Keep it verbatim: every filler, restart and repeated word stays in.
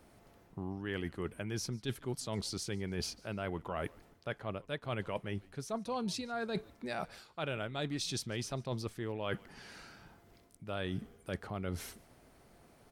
really good. And there's some difficult songs to sing in this, and they were great. That kind of that kind of got me, because sometimes, you know, they, yeah, I don't know, maybe it's just me. Sometimes I feel like they they kind of